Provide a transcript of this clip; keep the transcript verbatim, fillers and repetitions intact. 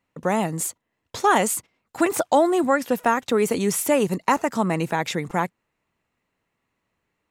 brands. Plus, Quince only works with factories that use safe and ethical manufacturing practices.